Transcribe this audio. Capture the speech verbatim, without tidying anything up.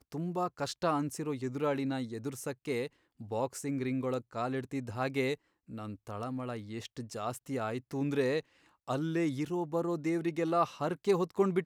ತುಂಬಾ ಕಷ್ಟ ಅನ್ಸಿರೋ ಎದುರಾಳಿನ ಎದುರ್ಸಕ್ಕೆ ಬಾಕ್ಸಿಂಗ್ ರಿಂಗೊಳಗ್ ಕಾಲಿಡ್ತಿದ್ ಹಾಗೆ ನನ್ ತಳಮಳ ಎಷ್ಟ್ ಜಾಸ್ತಿ ಆಯ್ತೂಂದ್ರೆ ಅಲ್ಲೇ ಇರೋಬರೋ ದೇವ್ರಿಗೆಲ್ಲ ಹರ್ಕೆ ಹೊತ್ಕೊಂಡ್ಬಿಟ್ಟೆ.